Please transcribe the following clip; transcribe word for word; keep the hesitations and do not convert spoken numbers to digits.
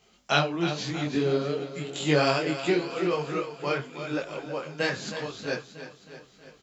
I'm Lucy the IKEA. IKEA got a lot of lot what what nice concept.